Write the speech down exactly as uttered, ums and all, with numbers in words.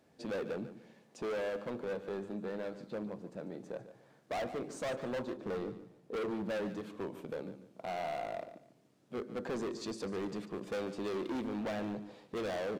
to motivate them to uh, conquer their fears than being able to jump off the ten metre. But I think psychologically it will be very difficult for them uh, because it's just a really difficult thing to do, even when, you know,